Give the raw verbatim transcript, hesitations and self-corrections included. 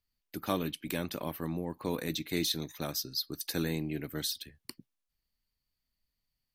The college began to offer more co-educational classes with Tulane University.